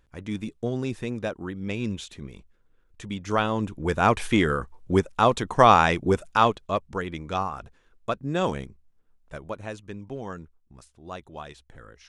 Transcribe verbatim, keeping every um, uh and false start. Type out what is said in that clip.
I do the only thing that remains to me, to be drowned without fear, without a cry, without upbraiding God, but knowing that what has been born must likewise perish.